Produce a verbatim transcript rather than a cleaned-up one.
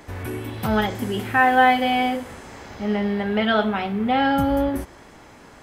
I want it to be highlighted. And then in the middle of my nose.